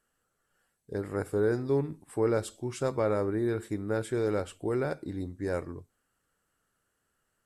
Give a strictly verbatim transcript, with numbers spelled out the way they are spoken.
El referéndum fue la excusa para abrir el gimnasio de la escuela y limpiarlo.